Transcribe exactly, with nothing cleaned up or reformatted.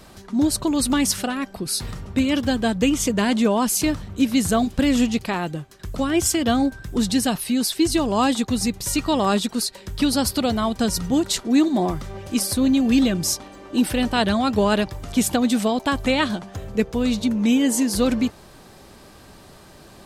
músculos mais fracos, perda da densidade óssea e visão prejudicada. Quais serão os desafios fisiológicos e psicológicos que os astronautas Butch Wilmore e Suni Williams enfrentarão agora que estão de volta à Terra, depois de meses orbitando?